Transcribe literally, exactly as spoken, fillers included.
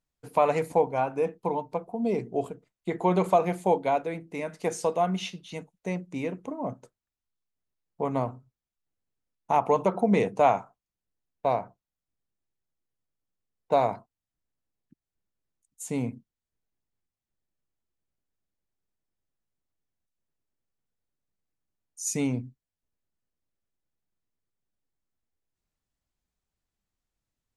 fala refogado é pronto para comer. Ou, porque quando eu falo refogado, eu entendo que é só dar uma mexidinha com tempero, pronto. Ou não? Ah, pronto para comer, tá, tá, tá, sim. Sim,